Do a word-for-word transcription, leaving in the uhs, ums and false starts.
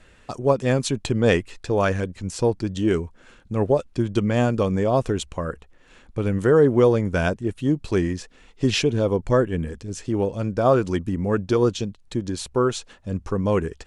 what answer to make till I had consulted you, nor what to demand on the author's part. But am very willing that, if you please, he should have a part in it, as he will undoubtedly be more diligent to disperse and promote it.